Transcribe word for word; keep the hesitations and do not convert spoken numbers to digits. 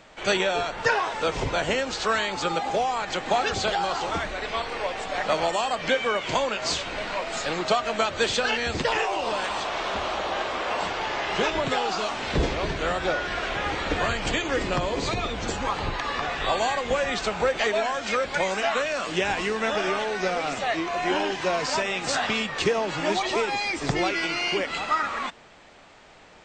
The, uh, the the hamstrings and the quads or quadricep muscle of a lot of bigger opponents. And we're talking about this young man's legs. Goodwin knows up. Well, there I go. Brian Kendrick knows a lot of ways to break a larger opponent down. Yeah, you remember the old uh, the, the old uh, saying, speed kills, and this kid is lightning quick.